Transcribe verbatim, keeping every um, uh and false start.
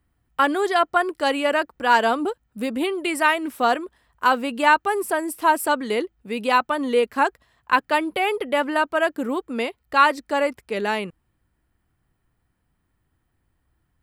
अनुज अपन करियरक प्रारम्भ विभिन्न डिजाइन फर्म आ विज्ञापन संस्थासभ लेल विज्ञापन लेखक आ कंटेंट डेवलपरक रूपमे काज करैत कयलनि।